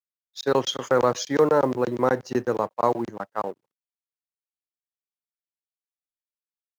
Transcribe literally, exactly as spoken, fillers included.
Se'ls relaciona amb la imatge de la pau i la calma.